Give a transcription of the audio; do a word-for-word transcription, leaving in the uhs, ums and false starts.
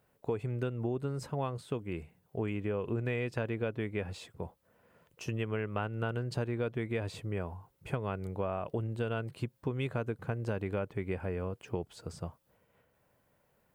고 힘든 모든 상황 속이 오히려 은혜의 자리가 되게 하시고 주님을 만나는 자리가 되게 하시며 평안과 온전한 기쁨이 가득한 자리가 되게 하여 주옵소서.